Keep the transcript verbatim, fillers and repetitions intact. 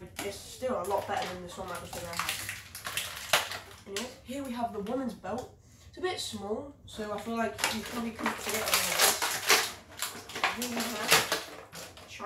it's still a lot better than this one that was the I had. Anyways, here we have the woman's belt. It's a bit small, so I feel like you probably couldn't fit it on this. Here we have